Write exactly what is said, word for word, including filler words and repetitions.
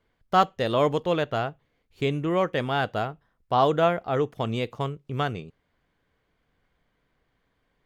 তাত তেলৰ বটল এটা, সেন্দুৰৰ টেমা এটা, পাউডাৰ আৰু ফণী এখন, ইমানেই